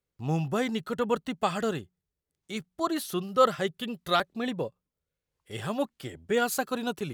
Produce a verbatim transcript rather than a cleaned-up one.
ମୁମ୍ବାଇ ନିକଟବର୍ତ୍ତୀ ପାହାଡ଼ରେ ଏପରି ସୁନ୍ଦର ହାଇକିଂ ଟ୍ରାକ୍ ମିଳିବ, ଏହା ମୁଁ କେବେ ଆଶା କରି ନଥିଲି।